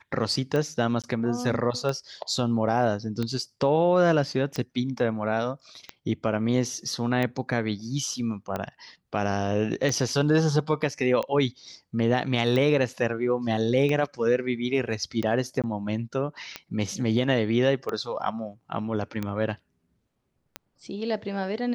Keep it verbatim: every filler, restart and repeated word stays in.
rositas, nada más que en vez de ser Oh, rosas son moradas. Entonces toda la ciudad se pinta de morado y para mí es, es una época bellísima para, para, esas son de esas épocas que digo, hoy me da, me alegra estar vivo, me alegra poder vivir y respirar este momento, me, me llena de vida y por eso amo, amo la primavera. sí, la primavera